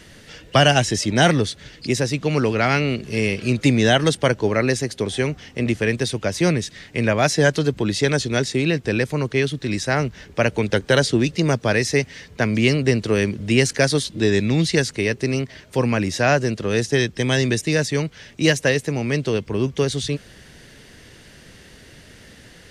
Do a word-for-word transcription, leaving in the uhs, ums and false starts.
para asesinarlos, y es así como lograban eh, intimidarlos para cobrarles extorsión en diferentes ocasiones. En la base de datos de Policía Nacional Civil, el teléfono que ellos utilizaban para contactar a su víctima aparece también dentro de diez casos de denuncias que ya tienen formalizadas dentro de este tema de investigación, y hasta este momento, de producto de esos cinco